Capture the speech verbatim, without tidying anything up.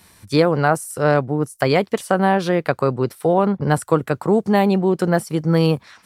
где у нас будут стоять персонажи, какой будет фон, насколько крупно они будут у нас видны.